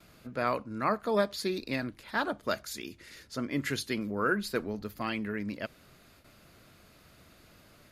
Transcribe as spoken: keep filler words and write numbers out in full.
about narcolepsy and cataplexy, some interesting words that we'll define during the episode.